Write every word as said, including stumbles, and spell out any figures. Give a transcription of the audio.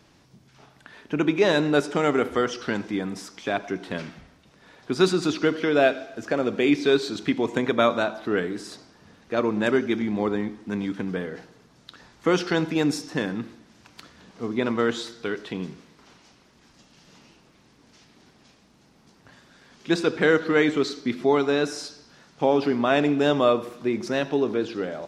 So to begin, let's turn over to First Corinthians chapter ten. Because this is a scripture that is kind of the basis as people think about that phrase. God will never give you more than, than you can bear. First Corinthians ten, we'll begin in verse thirteen. Just to paraphrase what's before this, Paul's reminding them of the example of Israel.